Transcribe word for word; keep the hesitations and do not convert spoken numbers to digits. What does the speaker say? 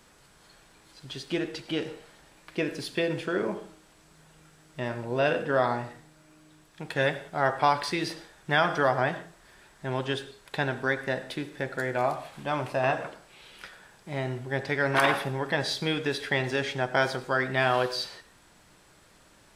So just get it to get get it to spin true and let it dry. Okay, our epoxy's now dry, and we'll just kind of break that toothpick right off. I'm done with that. And we're going to take our knife and we're going to smooth this transition up. As of right now, it's